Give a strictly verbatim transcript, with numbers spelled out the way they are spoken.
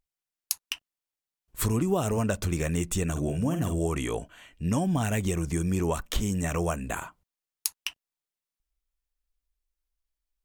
Bũrũri wa Rwanda tũriganĩtie naguo mwena worio no maragia rũthiomi rwa Kenya Rwanda.